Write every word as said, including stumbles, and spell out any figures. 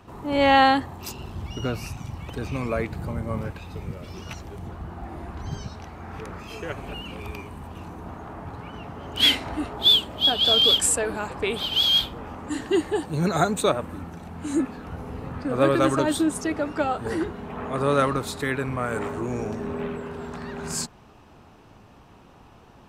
Yeah. Because there's no light coming on it. That dog looks so happy. Even I'm so happy. Otherwise, Look at the size of the stick I've got. Yeah. Otherwise, I would have stayed in my room.